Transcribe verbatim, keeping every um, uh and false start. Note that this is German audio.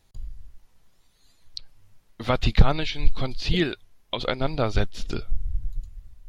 Vatikanischen Konzil auseinandersetzte.